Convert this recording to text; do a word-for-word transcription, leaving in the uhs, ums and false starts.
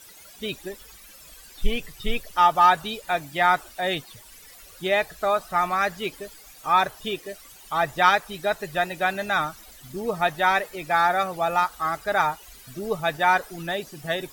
टिक ठीक ठीक आबादी अज्ञात अछि, किएक तऽ सामाजिक, आर्थिक आ जातिगत जनगणना दू हजार एगारह वला आँकड़ा दू हजार उन्नैस धरि